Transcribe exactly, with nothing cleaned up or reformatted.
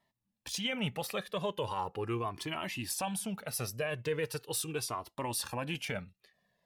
Příjemný poslech tohoto hápodu vám přináší Samsung S S D devět set osmdesát Pro s chladičem.